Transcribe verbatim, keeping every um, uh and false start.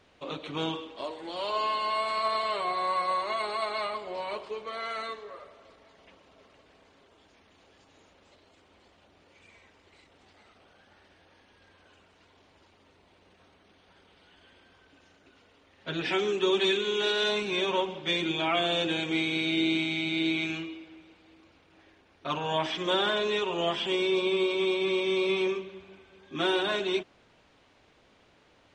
أكبر الله أكبر. الحمد لله رب العالمين الرحمن الرحيم مالك